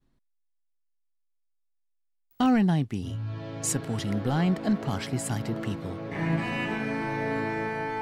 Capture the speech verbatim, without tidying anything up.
R N I B, supporting blind and partially sighted people.